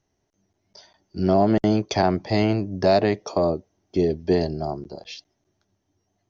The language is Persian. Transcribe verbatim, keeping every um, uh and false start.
نام این کمپین در کاگب نام داشت.